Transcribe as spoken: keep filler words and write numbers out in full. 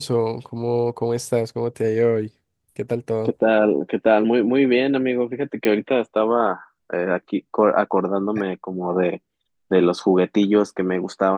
So, ¿cómo, cómo estás? ¿Cómo te ha ido hoy? ¿Qué tal ¿Qué todo? tal? ¿Qué tal? Muy, muy bien, amigo. Fíjate que ahorita estaba eh, aquí co- acordándome como de, de los juguetillos que me gustaban